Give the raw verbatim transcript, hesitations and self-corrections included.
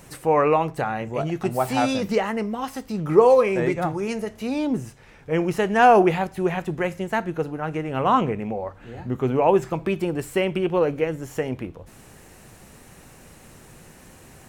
for a long time, what, and you could and see happened? the animosity growing between go. the teams. And we said, no, we have to we have to break things up because we're not getting along anymore. Yeah. Because we're always competing the same people against the same people.